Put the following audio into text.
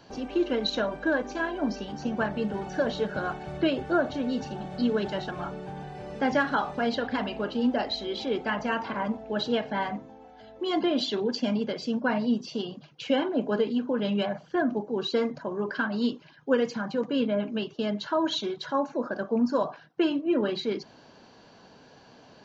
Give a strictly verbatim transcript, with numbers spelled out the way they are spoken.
即批准首个家用型新冠病毒测试盒，对遏制疫情意味着什么？大家好，欢迎收看美国之音的时事大家谈，我是叶凡。面对史无前例的新冠疫情，全美国的医护人员奋不顾身投入抗疫，为了抢救病人，每天超时超负荷的工作被誉为是